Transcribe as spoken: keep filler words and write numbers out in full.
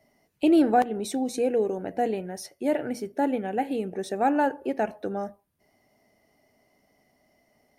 Enim valmis uusi eluruume Tallinnas, järgnesid Tallinna lähiümbruse vallad ja Tartumaa.